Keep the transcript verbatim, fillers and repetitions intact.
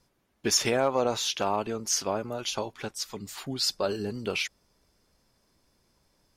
Bisher war das Stadion zweimal Schauplatz von Fußball-Länderspielen.